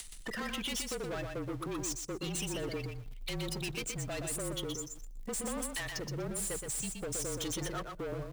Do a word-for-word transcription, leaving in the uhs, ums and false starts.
The cartridges for the rifle were greased for easy loading, and were to be bitten by the soldiers. This last act at once set the sequel soldiers in an uproar.